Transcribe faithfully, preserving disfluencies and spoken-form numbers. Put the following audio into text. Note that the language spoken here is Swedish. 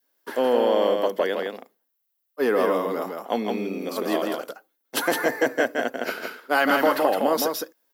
Och Battbaggarna. Vad gör du om jag? Om jag skulle göra det. Nej, men vart har man sig?